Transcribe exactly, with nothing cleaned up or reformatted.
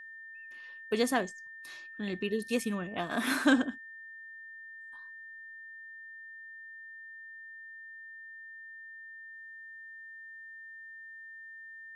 Pues ya sabes, con el virus diecinueve. Ah.